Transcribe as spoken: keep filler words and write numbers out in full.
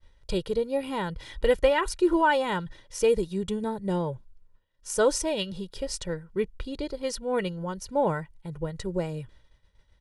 Take it in your hand, but if they ask you who I am, say that you do not know." So saying, he kissed her, repeated his warning once more, and went away.